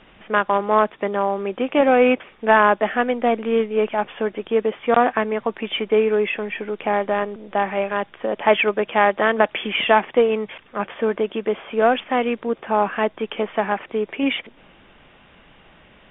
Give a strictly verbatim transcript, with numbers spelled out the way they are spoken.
مقامات به ناامیدی گرایید و به همین دلیل یک افسردگی بسیار عمیق و پیچیده‌ای رو ایشون شروع کردن در حقیقت تجربه کردن و پیشرفت این افسردگی بسیار سریع بود تا حدی که سه هفته پیش